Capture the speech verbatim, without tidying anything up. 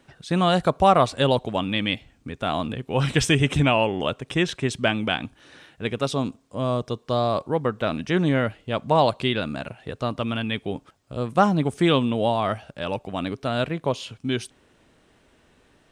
Siinä on ehkä paras elokuvan nimi, mitä on niinku oikeasti ikinä ollut, että Kiss Kiss Bang Bang. Eli tässä on uh, tota, Robert Downey junior ja Val Kilmer, ja tää on tämmönen niinku, uh, vähän niinku film noir-elokuva, niinku tämmönen rikosmyst...